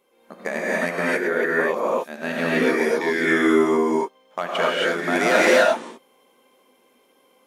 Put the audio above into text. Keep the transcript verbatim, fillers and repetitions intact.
Okay, make a very well, and then you'll be able to punch out the Maria.